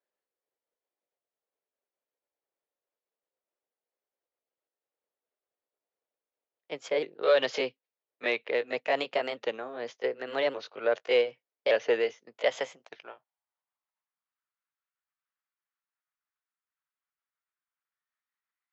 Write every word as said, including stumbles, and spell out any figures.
¿En serio? Bueno, sí, me que mecánicamente, ¿no? Este, memoria muscular te te hace des te hace sentirlo.